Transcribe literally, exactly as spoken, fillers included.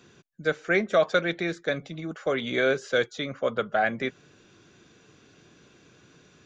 The French authorities continued for years searching for the bandits.